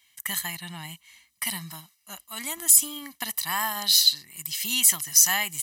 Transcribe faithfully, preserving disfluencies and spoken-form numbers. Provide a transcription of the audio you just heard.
de carreira, não é? Caramba, olhando assim para trás, é difícil, eu sei,